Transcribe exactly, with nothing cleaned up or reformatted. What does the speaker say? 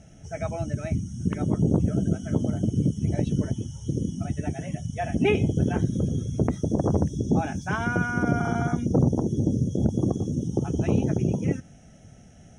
Saca por donde no es. Saca por yo no te la saco por aquí. Tiene que haber eso por aquí. Para meter la cadera. Y ahora, ¡ni! Atrás. Ahora, ¡sam! Hasta ahí, a pie izquierdo.